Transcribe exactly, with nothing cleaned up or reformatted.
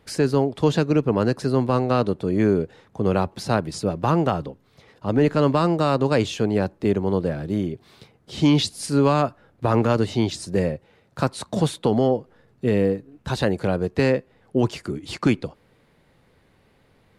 セゾン、当社グループのマネックセゾンヴァンガードというこのラップサービスはヴァンガード、アメリカのヴァンガードが一緒にやっているものであり、品質はヴァンガード品質で、かつコストも、えー、他社に比べて大きく低いと。